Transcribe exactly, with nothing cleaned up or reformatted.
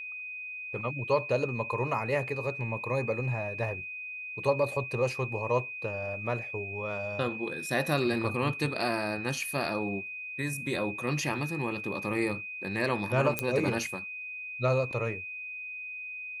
تمام، وتقعد تقلب المكرونه عليها كده لغايه ما المكرونه يبقى لونها ذهبي. وتقعد بقى تحط بقى شويه بهارات، آه، ملح و- آه، طب ساعتها المكرونة وكمون. بتبقى ناشفة أو كريسبي أو كرانشي عامة، ولا بتبقى طرية؟ لأن هي لو لا محمرة لا المفروض تبقى طريه. ناشفة. لا لا طريه.